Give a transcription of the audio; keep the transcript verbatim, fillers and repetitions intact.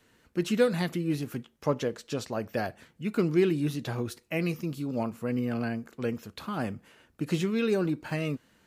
But you don't have to use it for projects just like that. You can really use it to host anything you want for any length of time, because you're really only paying